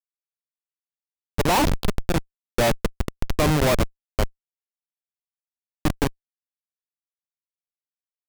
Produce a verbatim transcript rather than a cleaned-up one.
somewhat